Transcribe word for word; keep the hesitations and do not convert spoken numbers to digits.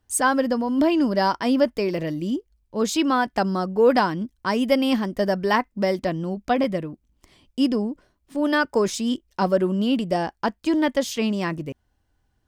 ಸಾವಿರದ ಒಂಬೈನೂರ ಐವತ್ತೇಳರಲ್ಲಿ ಒಶಿಮಾ ತಮ್ಮ ಗೋಡಾನ್ ಐದನೇ ಹಂತದ ಬ್ಲ್ಯಾಕ್ ಬೆಲ್ಟ್ ಅನ್ನು ಪಡೆದರು, ಇದು ಫುನಾಕೋಶಿ ಅವರು ನೀಡಿದ ಅತ್ಯುನ್ನತ ಶ್ರೇಣಿಯಾಗಿದೆ.